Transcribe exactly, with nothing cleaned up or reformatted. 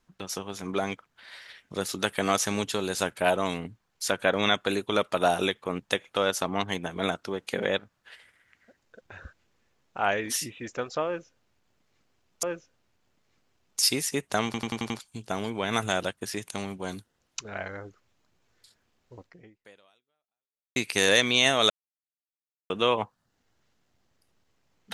Los ojos en blanco. Resulta que no hace mucho le sacaron, sacaron una película para darle contexto a esa monja y también la tuve que ver. Ay, ¿y si están suaves? ¿Sabes? Sí, sí, están, están muy buenas, la verdad que sí, están muy buenas. Ah, ok. Pero algo y que dé miedo a los dos.